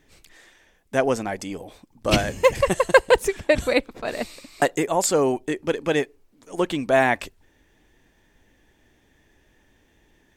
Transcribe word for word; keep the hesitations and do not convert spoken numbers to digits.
That wasn't ideal, but that's a good way to put it. It also, it, but but it looking back,